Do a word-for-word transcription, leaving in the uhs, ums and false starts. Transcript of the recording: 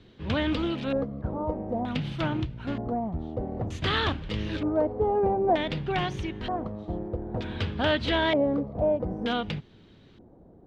When Bluebird called down from her branch, "Stop! Right there in that grassy patch, a giant egg's up